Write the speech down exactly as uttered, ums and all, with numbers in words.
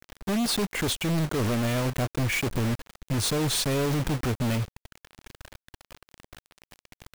When Sir Tristram and Gouvernail got their ship in, and so sailed into Brittany.